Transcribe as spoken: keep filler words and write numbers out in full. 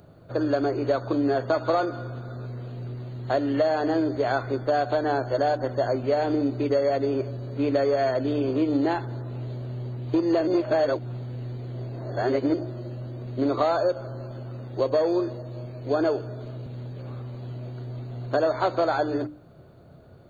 وسلم إذا كنا سفرا ألا ننزع خفافنا ثلاثة أيام بلياليهن إلا من فارغ يعني من غائط وبول ونوم. فلو حصل على